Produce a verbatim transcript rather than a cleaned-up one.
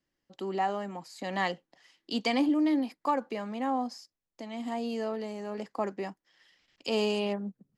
tu lado emocional. Y tenés luna en Escorpio, mira vos, tenés ahí doble, doble Escorpio. Eh,